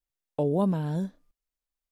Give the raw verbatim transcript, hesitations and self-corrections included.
Overmeget.